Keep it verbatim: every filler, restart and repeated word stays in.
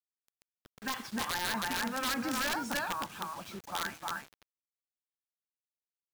That's why I think that I deserve a part of what you qualify.